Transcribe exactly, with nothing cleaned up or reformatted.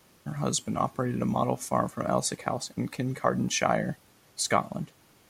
Her husband operated a model farm from Elsick House in Kincardineshire, Scotland.